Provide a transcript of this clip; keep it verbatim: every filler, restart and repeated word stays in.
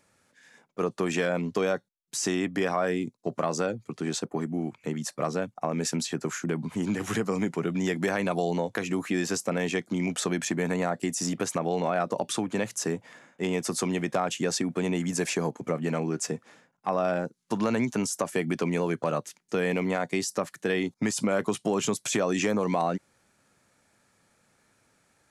protože to, jak psi běhají po Praze, protože se pohybují nejvíc v Praze, ale myslím si, že to všude jinde bude velmi podobný, jak běhají na volno. Každou chvíli se stane, že k mému psovi přiběhne nějaký cizí pes na volno a já to absolutně nechci. Je něco, co mě vytáčí asi úplně nejvíc ze všeho popravdě na ulici. Ale tohle není ten stav, jak by to mělo vypadat. To je jenom nějaký stav, který my jsme jako společnost přijali, že je normální.